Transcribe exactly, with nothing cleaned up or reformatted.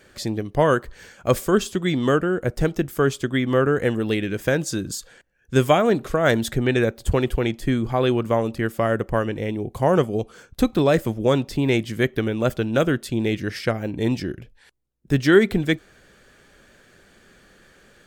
Lexington Park of first-degree murder, attempted first-degree murder, and related offenses. The violent crimes committed at the twenty twenty-two Hollywood Volunteer Fire Department Annual Carnival took the life of one teenage victim and left another teenager shot and injured. The jury convicted